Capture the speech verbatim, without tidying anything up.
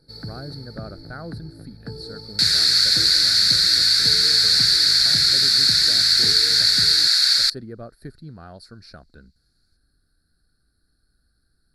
rising about a thousand feet and circling down several times. Tom headed his staff for Chester, a city about fifty miles from Shopton.